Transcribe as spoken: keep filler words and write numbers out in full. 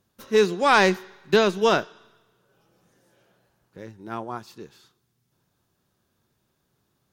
his wife does what? Okay, now watch this.